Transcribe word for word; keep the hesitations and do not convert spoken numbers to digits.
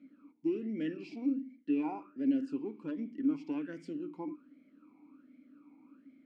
Den Menschen, der, wenn er zurückkommt, immer stärker zurückkommt.